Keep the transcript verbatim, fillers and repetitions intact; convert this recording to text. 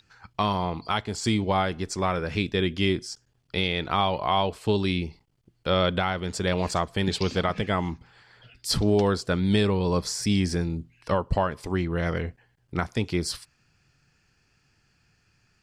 Um, I can see why it gets a lot of the hate that it gets, and I'll I'll fully uh, dive into that once I finish with it. I think I'm towards the middle of season or part three rather, and I think it's